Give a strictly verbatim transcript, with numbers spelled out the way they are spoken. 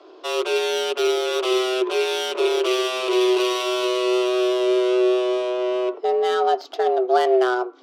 And now let's turn the blend knob.